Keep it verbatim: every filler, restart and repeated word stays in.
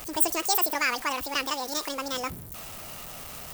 In quest'ultima chiesa si trovava il quadro raffigurante la Vergine con il bambinello.